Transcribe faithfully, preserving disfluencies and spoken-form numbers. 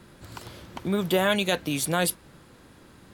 You move down, you got these nice